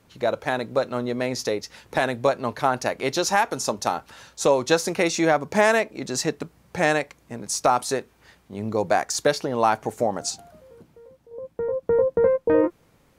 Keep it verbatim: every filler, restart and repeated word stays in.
You got a panic button on your main stage, panic button on contact. It just happens sometimes. So just in case you have a panic, you just hit the panic and it stops it. You can go back, especially in live performance.